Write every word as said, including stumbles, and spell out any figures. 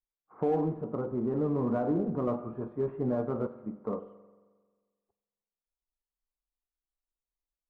Fou vicepresident honorari de l'Associació Xinesa d'Escriptors.